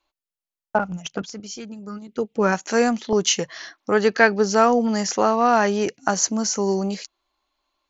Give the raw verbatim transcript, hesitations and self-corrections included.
Главное, чтоб собеседник был не тупой, а в твоем случае вроде как бы заумные слова, а, и, а смысл у них